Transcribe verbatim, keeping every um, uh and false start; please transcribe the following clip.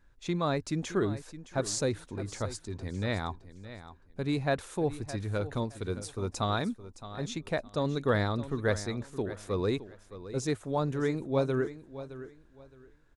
She might, in truth, have safely trusted him now, but he had forfeited her confidence for the time, and she kept on the ground, progressing thoughtfully, as if wondering whether it